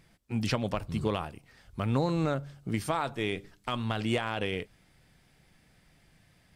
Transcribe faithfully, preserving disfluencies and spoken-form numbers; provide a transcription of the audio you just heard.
diciamo particolari, mm. ma non vi fate ammaliare